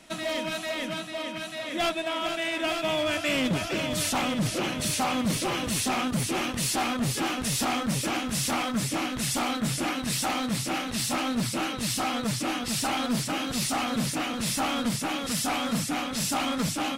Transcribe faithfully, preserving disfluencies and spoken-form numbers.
Yadnani Ramovani Son Son Son Son Son Son Son Son Son Son Son Son Son Son Son Son Son Son Son Son Son Son Son Son Son Son Son Son Son